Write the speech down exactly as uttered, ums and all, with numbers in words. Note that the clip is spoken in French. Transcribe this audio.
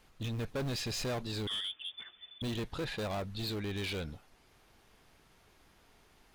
Il n'est pas nécessaire d'isoler, mais il est préférable d'isoler les jeunes.